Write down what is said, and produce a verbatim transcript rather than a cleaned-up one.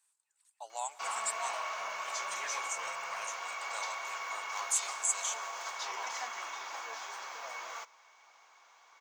Along with its mother, education fled gradually developed in pro-Nazi opposition.